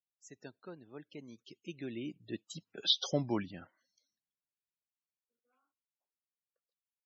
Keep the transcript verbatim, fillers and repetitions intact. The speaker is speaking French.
C'est un cône volcanique égueulé de type strombolien.